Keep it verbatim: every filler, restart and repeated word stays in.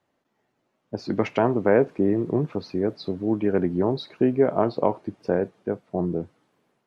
Es überstand weitgehend unversehrt sowohl die Religionskriege als auch die Zeit der Fronde.